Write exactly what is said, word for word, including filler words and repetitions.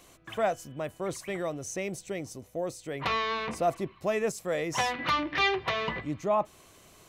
frets with my first finger on the same string, so fourth string. So after you play this phrase, you drop